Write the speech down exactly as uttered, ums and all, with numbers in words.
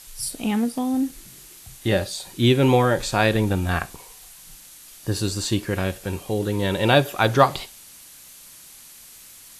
It's Amazon? Yes, even more exciting than that. This is the secret I've been holding in, and I've I've dropped